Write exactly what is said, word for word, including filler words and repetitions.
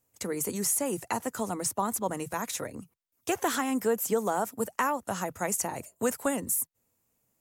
factories that use safe, ethical, and responsible manufacturing. Get the high-end goods you'll love without the high price tag with Quince.